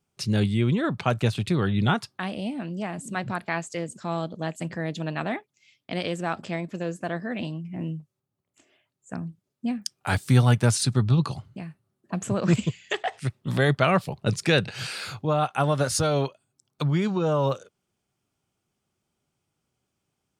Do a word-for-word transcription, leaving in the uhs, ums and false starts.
to know you. And you're a podcaster too, are you not? I am. Yes. My podcast is called Let's Encourage One Another. And it is about caring for those that are hurting. And so, yeah. I feel like that's super biblical. Yeah, absolutely. Very powerful. That's good. Well, I love that. So we will